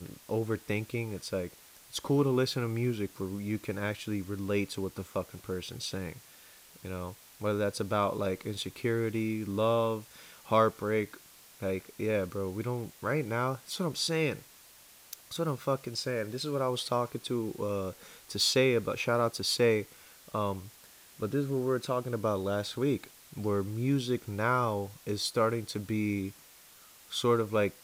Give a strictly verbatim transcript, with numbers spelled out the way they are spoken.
overthinking. It's like, it's cool to listen to music where you can actually relate to what the fucking person's saying, you know, whether that's about like insecurity, love, heartbreak. Like, yeah, bro, we don't right now. That's what I'm saying. That's what I'm fucking saying. This is what I was talking to uh to Say about. Shout out to Say. Um, but this is what we were talking about last week, where music now is starting to be sort of like